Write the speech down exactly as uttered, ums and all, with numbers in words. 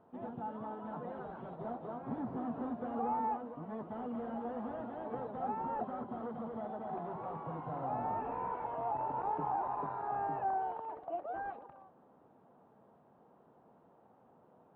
नेपाल में आ गए हैं हजार सालों से स्वागत